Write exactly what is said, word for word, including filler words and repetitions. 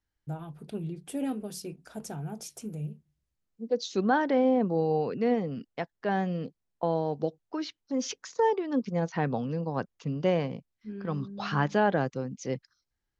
나 보통 일주일에 한 번씩 하지 않아? 치팅데이? 그러니까 주말에 뭐는 약간 어 먹고 싶은 식사류는 그냥 잘 먹는 것 같은데 그런 막 음, 과자라든지